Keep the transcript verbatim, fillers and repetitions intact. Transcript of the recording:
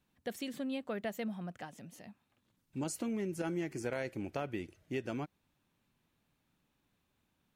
तफसील सुनिए कोयटा से मोहम्मद कासिम से। मस्तंग में इंतजामिया के जराये के मुताबिक ये धमाका